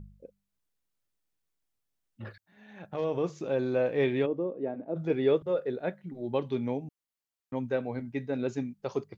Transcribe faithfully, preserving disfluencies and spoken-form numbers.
هو بُص ال الرياضة يعني قبل الرياضة الأكل وبرضه النوم، النوم ده مهم جدًا لازم تاخد